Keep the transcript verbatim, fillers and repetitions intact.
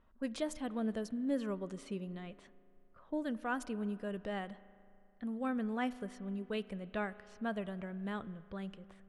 We've just had one of those miserable deceiving nights. Cold and frosty when you go to bed, and warm and lifeless when you wake in the dark, smothered under a mountain of blankets.